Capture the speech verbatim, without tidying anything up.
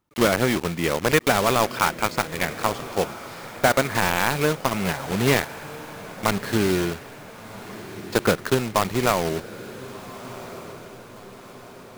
เวลาที่เราอยู่คนเดียวไม่ได้แปลว่าเราขาดทักษะในการเข้าสังคมแต่ปัญหาเรื่องความเหงาเนี่ยมันคือจะเกิดขึ้นตอนที่เรา